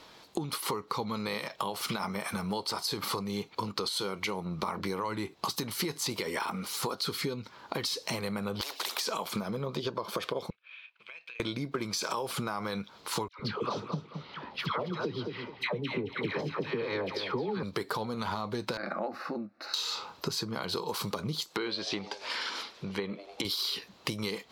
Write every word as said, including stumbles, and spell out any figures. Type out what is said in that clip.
unvollkommene Aufnahme einer Mozart-Symphonie unter Sir John Barbirolli aus den vierziger Jahren vorzuführen als eine meiner Lieblingsaufnahmen. Und ich habe auch versprochen, weitere Lieblingsaufnahmen folgen zu lassen. Ich freue mich, dass ich einige begeisterte Reaktionen bekommen habe darauf und dass Sie mir also offenbar nicht böse sind, wenn ich Dinge